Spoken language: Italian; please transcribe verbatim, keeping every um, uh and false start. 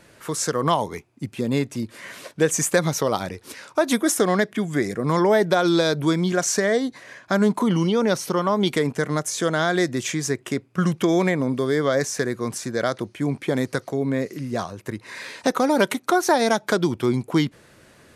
fossero nove i pianeti del Sistema Solare. Oggi questo non è più vero, non lo è dal duemilasei, anno in cui l'Unione Astronomica Internazionale decise che Plutone non doveva essere considerato più un pianeta come gli altri. Ecco, allora che cosa era accaduto in quei